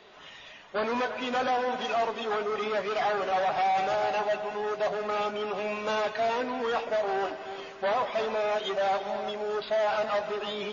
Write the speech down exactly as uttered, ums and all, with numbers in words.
ونمكن لهم في الأرض ونري فرعون وهامان وجنودهما منهم ما كانوا يحذرون. وأوحينا إلى أم موسى أن أرضعيه